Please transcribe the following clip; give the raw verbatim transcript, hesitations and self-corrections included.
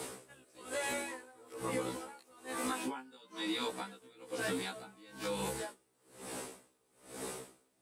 Cuando me dio, cuando tuve la oportunidad también, yo